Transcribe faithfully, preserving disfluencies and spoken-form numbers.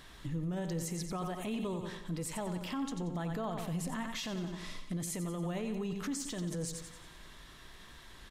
who murders his brother Abel and is held accountable by God for his action. In a similar way, we Christians, as